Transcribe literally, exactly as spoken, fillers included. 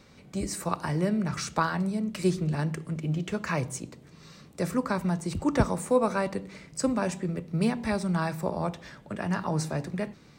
die es vor allem nach Spanien, Griechenland und in die Türkei zieht. Der Flughafen hat sich gut darauf vorbereitet, zum Beispiel mit mehr Personal vor Ort und einer Ausweitung der